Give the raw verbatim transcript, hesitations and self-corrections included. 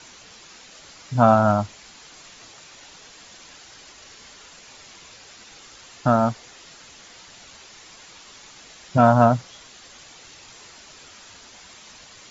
हाँ हाँ हाँ हाँ